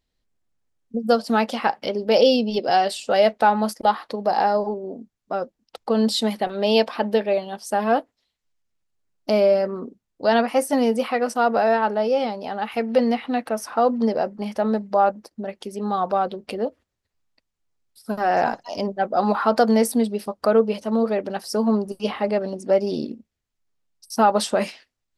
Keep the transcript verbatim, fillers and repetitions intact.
بالظبط، معاكي حق. الباقي بيبقى شوية بتاع مصلحته بقى، وما بتكونش مهتمية بحد غير نفسها. أم، وانا بحس ان دي حاجة صعبة قوي عليا. يعني انا احب ان احنا كصحاب نبقى بنهتم ببعض، مركزين مع بعض وكده. فان ابقى محاطة بناس مش بيفكروا بيهتموا غير بنفسهم، دي حاجة بالنسبة لي صعبة شوية.